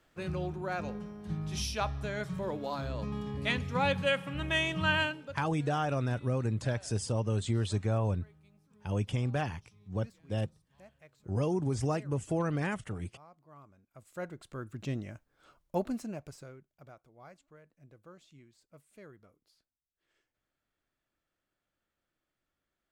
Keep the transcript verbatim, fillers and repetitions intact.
an old rattle to shop there for a while. Can't drive there from the mainland. But how he died on that road in Texas all those years ago and how he came back. What that road was like before him after he. Bob Grauman of Fredericksburg, Virginia, opens an episode about the widespread and diverse use of ferry boats.